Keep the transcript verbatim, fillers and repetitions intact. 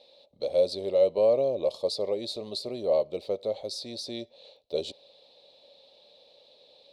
بهذه العبارة لخص الرئيس المصري عبد الفتاح السيسي تج...